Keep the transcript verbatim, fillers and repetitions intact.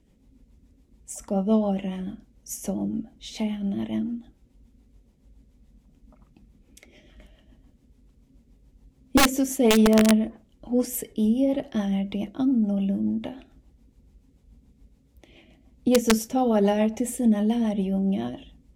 ska vara som tjänaren. Jesus säger, hos er är det annorlunda. Jesus talar till sina lärjungar